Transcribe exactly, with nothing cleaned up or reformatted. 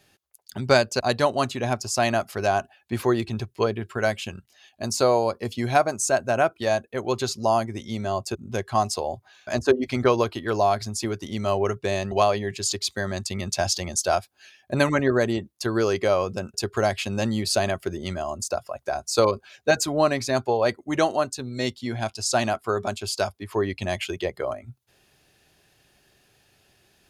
But I don't want you to have to sign up for that before you can deploy to production. And so if you haven't set that up yet, it will just log the email to the console. And so you can go look at your logs and see what the email would have been while you're just experimenting and testing and stuff. And then when you're ready to really go then to production, then you sign up for the email and stuff like that. So that's one example. Like, we don't want to make you have to sign up for a bunch of stuff before you can actually get going.